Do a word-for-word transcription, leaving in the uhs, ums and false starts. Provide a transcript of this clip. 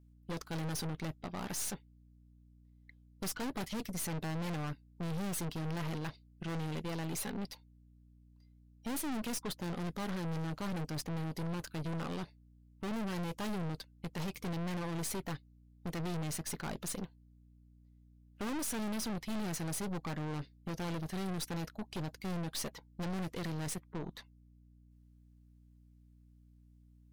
jotka olin asunut Leppävaarassa. Jos kaipaat hektisempää menoa, niin Helsinki on lähellä, Roni oli vielä lisännyt. Helsingin keskustaan oli parhaimmillaan kahdentoista minuutin matka junalla. Roni vain ei tajunnut, että hektinen meno oli sitä, mitä viimeiseksi kaipasin. Roomassa olin asunut hiljaisella sivukadulla, jota olivat reunustaneet kukkivat köynnökset ja monet erilaiset puut.